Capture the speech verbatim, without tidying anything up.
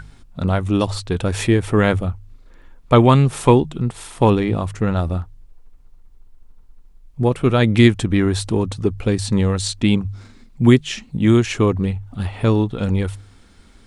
and I've lost it, I fear forever, by one fault and folly after another. What would I give to be restored to the place in your esteem, which, you assured me, I held only a